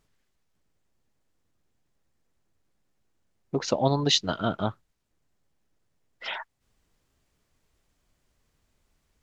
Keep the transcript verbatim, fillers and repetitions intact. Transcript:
Yoksa onun dışında ı-ı.